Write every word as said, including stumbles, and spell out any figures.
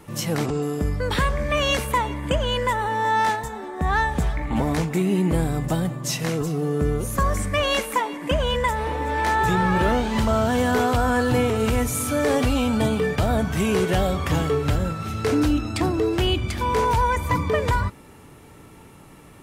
भन्नै सक्दिन म बिना बाँच्छौ सोच्नै सक्दिन तिम्रो मायाले यसरी नै बाँधिराखन मिठो मिठो सपना।